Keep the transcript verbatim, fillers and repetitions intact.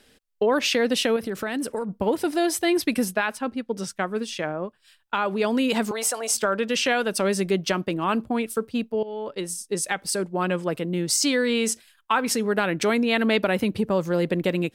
or share the show with your friends, or both of those things, because that's how people discover the show. Uh, we only have recently started a show. That's always a good jumping on point for people, is, is episode one of like a new series. Obviously, we're not enjoying the anime, but I think people have really been getting